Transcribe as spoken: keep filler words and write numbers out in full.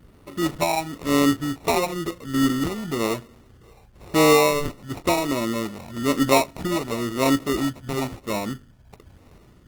he found, and he found the label for the Starman logo. He went and bought two of those, one for each base gun.